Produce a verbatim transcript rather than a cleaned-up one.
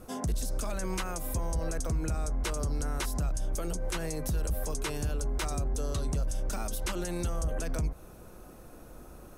Bitches calling my phone like I'm locked up non-stop. From the plane to the fucking helicopter, yeah. Cops pulling up like I'm